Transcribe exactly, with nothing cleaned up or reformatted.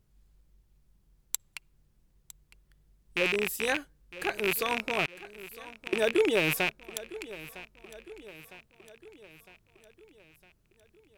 Yɛde nsia ka nsɔn ho a nya du mmiɛnsa.